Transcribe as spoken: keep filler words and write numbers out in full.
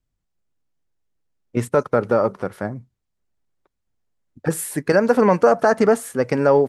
يستكتر ده اكتر، فاهم؟ بس الكلام ده في المنطقة بتاعتي بس، لكن لو